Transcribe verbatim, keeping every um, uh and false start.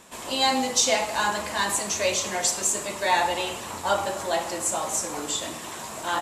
and the check on the concentration or specific gravity of the collected salt solution.